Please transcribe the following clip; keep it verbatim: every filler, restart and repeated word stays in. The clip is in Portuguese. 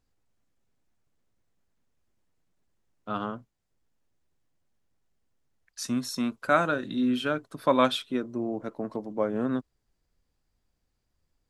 Aham. Sim, sim. Cara, e já que tu falaste que é do Recôncavo Baiano,